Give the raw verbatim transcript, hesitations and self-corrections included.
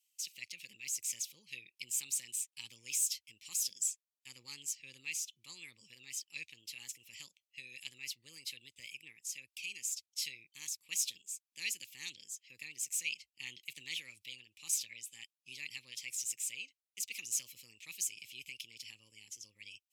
most effective, who are the most successful, who, in some sense, are the least imposters, are the ones who are the most vulnerable, who are the most open to asking for help, who are the most willing to admit their ignorance, who are keenest to ask questions. Those are the founders who are going to succeed. And if the measure of being an imposter is that you don't have what it takes to succeed, this becomes a self-fulfilling prophecy if you think you need to have all the answers already.